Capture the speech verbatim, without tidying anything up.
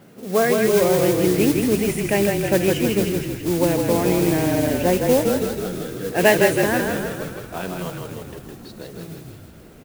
Were you already linked to this kind of tradition? You were born in uh, Jaipur, Rajasthan? I'm not.